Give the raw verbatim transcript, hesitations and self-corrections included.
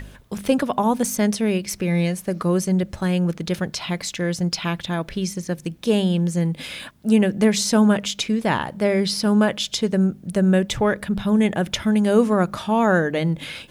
Think of all the sensory experience that goes into playing with the different textures and tactile pieces of the games. And, you know, there's so much to that. There's so much to the the motoric component of turning over a card and